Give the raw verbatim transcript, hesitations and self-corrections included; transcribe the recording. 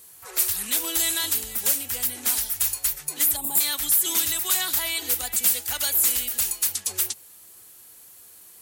Samaya busu le boya haile batho le khabatsibi